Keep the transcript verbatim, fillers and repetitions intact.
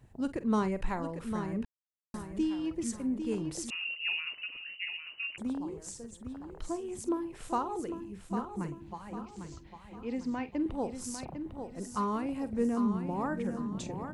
Look at my apparel, at friend. My Thieves and gamesters. These play is my folly, not my vice. It is my impulse, and I have been a martyr to